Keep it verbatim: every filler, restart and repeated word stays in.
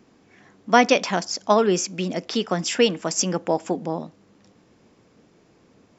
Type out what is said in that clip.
budget has always been a key constraint for Singapore football